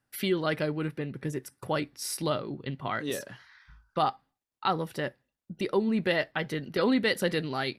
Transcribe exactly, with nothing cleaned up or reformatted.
feel like I would have been because it's quite slow in parts. Yeah. But I loved it. The only bit I didn't, the only bits I didn't like